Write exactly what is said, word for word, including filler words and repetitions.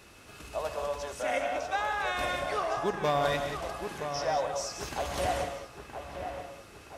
Say goodbye. Goodbye. Goodbye. Jealous. I get it.